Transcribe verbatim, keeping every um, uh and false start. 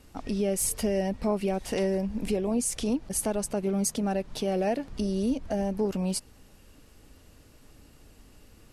Jest powiat wieluński, starosta wieluński Marek Kieler i burmistrz.